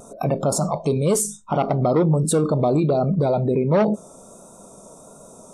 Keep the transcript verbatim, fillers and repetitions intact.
ada perasaan optimis, harapan baru muncul kembali dalam dalam dirimu.